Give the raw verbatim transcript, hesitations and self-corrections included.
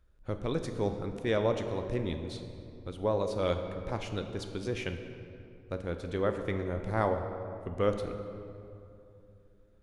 Her political and theological opinions, as well as her compassionate disposition, led her to do everything in her power for Burton.